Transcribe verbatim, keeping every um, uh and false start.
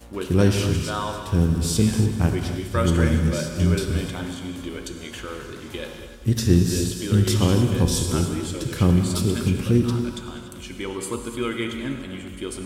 Chelation turn the simple act of awareness into it. It is entirely possible to come to a complete. You should be able to slip the feeler gauge in, and you should feel some